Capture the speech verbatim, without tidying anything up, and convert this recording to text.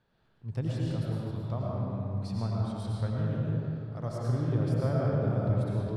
Металлическая конструкция. Там максимально все сохранили, раскрыли, оставили. Да, то есть вот